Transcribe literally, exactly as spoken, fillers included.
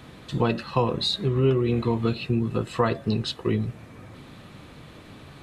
The white horse, rearing over him with a frightening scream.